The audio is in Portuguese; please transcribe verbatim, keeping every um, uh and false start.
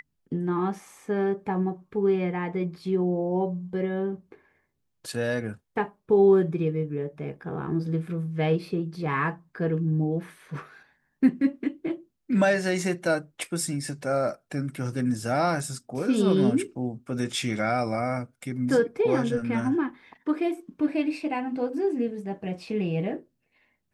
Nossa, tá uma poeirada de obra. Sério. Tá podre a biblioteca lá, uns livros velhos cheios de ácaro, mofo. Mas aí você tá, tipo assim, você tá tendo que organizar essas coisas ou não? Sim, Tipo, poder tirar lá, porque tô tendo misericórdia, que né? arrumar. Porque, porque eles tiraram todos os livros da prateleira.